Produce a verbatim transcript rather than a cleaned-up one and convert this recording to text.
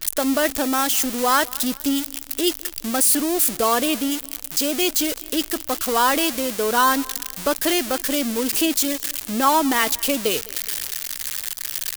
सितंबर थमां शुरुआत कीती इक मसरूफ दौरे दी, जेह्दे च इक पखवाड़े दे दौरान बक्खरे बक्खरे मुल्खें च नौ मैच खेढे।